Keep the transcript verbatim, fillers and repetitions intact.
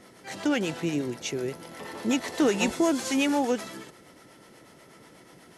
Кто не переучивает? Никто. Японцы не могут